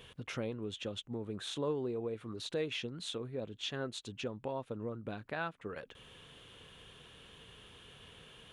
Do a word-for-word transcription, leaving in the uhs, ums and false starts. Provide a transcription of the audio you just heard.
The train was just moving slowly away from the station, so he had a chance to jump off and run back after it.